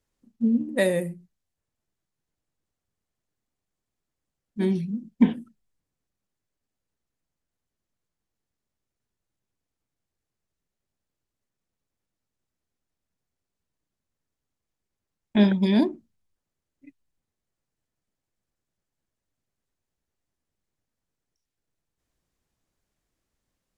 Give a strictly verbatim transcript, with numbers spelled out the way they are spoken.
É. Uhum. Uhum.